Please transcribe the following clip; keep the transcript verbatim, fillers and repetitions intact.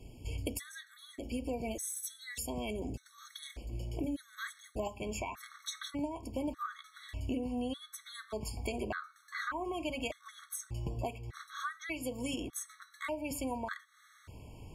It doesn't mean that people are going to see your sign and I mean, you might walk in traffic, but you cannot depend upon it. You need to be able to think about, how am I going to get leads? Like, hundreds of leads every single month.